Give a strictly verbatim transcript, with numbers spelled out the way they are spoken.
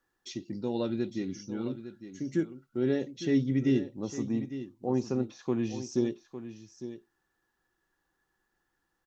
şekilde olabilir diye düşünüyorum. Çünkü böyle şey gibi değil, nasıl diyeyim, o insanın psikolojisi,